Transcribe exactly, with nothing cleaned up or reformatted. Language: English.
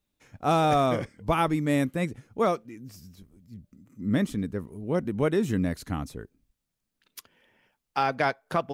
Uh, Bobby, man, thanks. Well, you mentioned it. What what is your next concert? I've got a couple